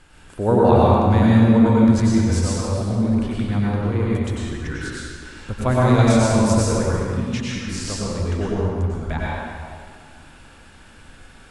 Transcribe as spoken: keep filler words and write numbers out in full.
For a while, the man and woman busied themselves only keeping out of the way of two creatures, but finally I saw them separate, each tree stumbling toward the back.